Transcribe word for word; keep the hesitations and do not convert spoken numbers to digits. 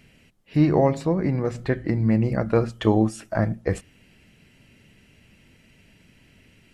He also invested in many other stores and estates.